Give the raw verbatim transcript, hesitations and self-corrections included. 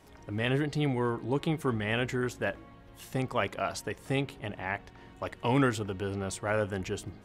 The management team, we're looking for managers that think like us. They think and act like owners of the business rather than just